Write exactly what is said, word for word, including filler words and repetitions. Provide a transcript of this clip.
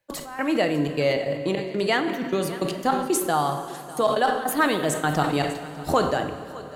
برمی‌دارین دیگه. اینا که میگم تو جزء کتاب نیستا، سوالا از همین قسمت ها میاد. خود دانید.